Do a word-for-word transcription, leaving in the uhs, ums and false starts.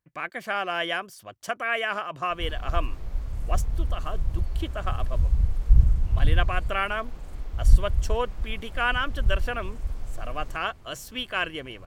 पाकशालायां स्वच्छतायाः अभावेन अहं वस्तुतः दुःखितः अभवम्। मलिनपात्राणां, अस्वच्छोत्पीठिकानां च दर्शनं सर्वथा अस्वीकार्यमेव।